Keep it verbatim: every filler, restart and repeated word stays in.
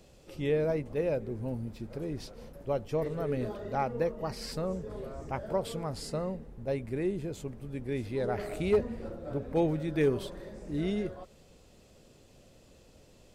que era a ideia do João vinte e três, do adjornamento, da adequação, da aproximação da igreja, sobretudo igreja de hierarquia, do povo de Deus. E